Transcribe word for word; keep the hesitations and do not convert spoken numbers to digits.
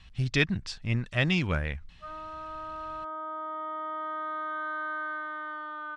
He didn't, in any way.